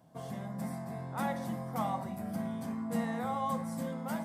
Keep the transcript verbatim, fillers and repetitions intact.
I should probably